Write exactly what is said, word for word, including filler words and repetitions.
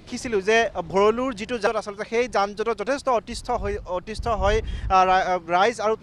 দেখিছিলোঁ যে ভৰলুৰ যিটো যান আচলতে সেই যান জঁটত যথেষ্ট অতিষ্ঠ হৈ অতিষ্ঠ হয় ৰাইজ আৰু